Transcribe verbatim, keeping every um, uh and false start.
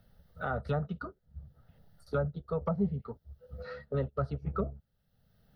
Atlántico, Atlántico, Pacífico. En el Pacífico